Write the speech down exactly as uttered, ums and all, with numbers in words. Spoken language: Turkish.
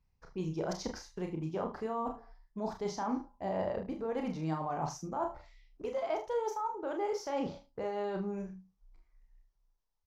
Bilgi açık, sürekli bilgi akıyor. Muhteşem e, bir böyle bir dünya var aslında. Bir de enteresan böyle şey... E,